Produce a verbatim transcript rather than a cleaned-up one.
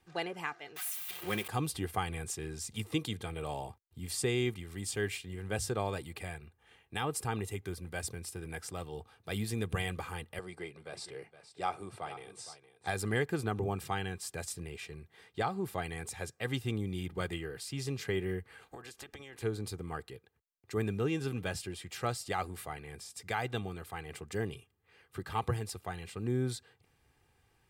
when it happens. When it comes to your finances, you think you've done it all. You've saved, you've researched, and you've invested all that you can. Now it's time to take those investments to the next level by using the brand behind every great investor, Yahoo Finance. As America's number one finance destination, Yahoo Finance has everything you need, whether you're a seasoned trader or just dipping your toes into the market. Join the millions of investors who trust Yahoo Finance to guide them on their financial journey. For comprehensive financial news,